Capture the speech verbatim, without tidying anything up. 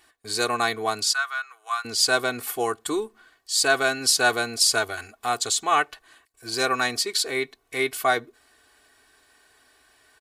zero nine one seven one seven four two seven seven seven at sa Smart zero nine six eight eight five